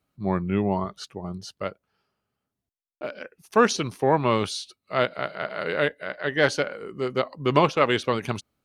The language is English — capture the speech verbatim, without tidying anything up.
more nuanced ones. But uh, first and foremost, I, I, I, I guess the, the the most obvious one that comes